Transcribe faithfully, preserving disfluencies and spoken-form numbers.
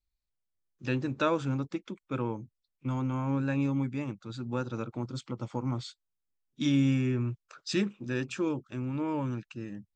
Ya he intentado subiendo a TikTok, pero no, no le han ido muy bien, entonces voy a tratar con otras plataformas. Y mm, sí, de hecho, en uno en el que